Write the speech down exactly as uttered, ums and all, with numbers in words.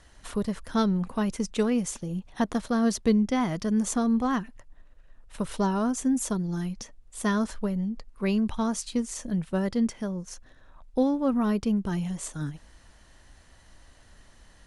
would have come quite as joyously had the flowers been dead and the sun black. For flowers and sunlight, south wind, green pastures and verdant hills, all were riding by her side.